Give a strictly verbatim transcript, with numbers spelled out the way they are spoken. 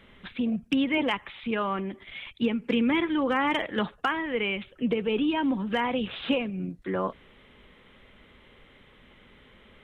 impide la acción, y en primer lugar los padres deberíamos dar ejemplo.